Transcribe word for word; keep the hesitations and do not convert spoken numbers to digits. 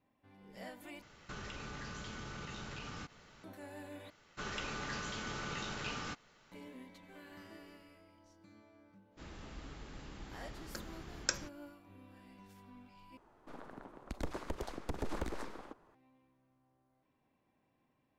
Every spirit rise. I just wanna go away from here.